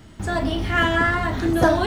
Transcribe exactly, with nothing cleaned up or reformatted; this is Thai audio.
สวัสดีค่ะคุณนุ